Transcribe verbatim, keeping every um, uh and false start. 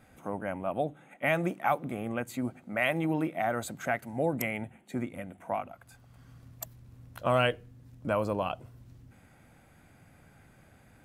program level, and the out gain lets you manually add or subtract more gain to the end product. All right, that was a lot.